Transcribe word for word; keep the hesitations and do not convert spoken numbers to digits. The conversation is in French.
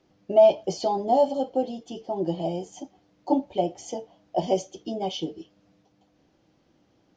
Mais son œuvre politique en Grèce, complexe, reste inachevée.